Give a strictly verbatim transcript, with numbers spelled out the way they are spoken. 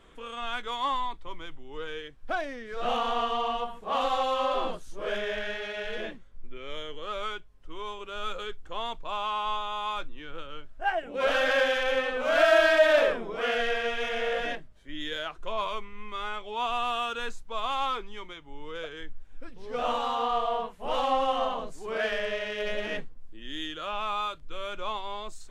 Fringant homme boué, hey, François, de retour de campagne, hey, ouais, ouais, ouais, fier comme un roi d'Espagne, homme boué, Jean-François, il a dedans